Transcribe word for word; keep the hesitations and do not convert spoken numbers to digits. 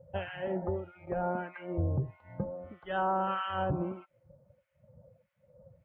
है गुरु ज्ञानी ज्ञानी।